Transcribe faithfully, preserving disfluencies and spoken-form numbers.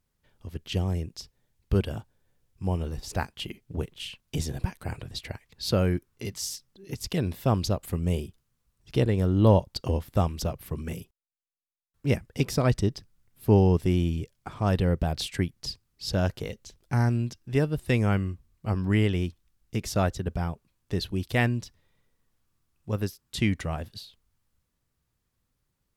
of a giant Buddha monolith statue, which is in the background of this track. So it's it's getting thumbs up from me. It's getting a lot of thumbs up from me. Yeah, excited for the Hyderabad street circuit. And the other thing I'm I'm really excited about this weekend, well, there's two drivers.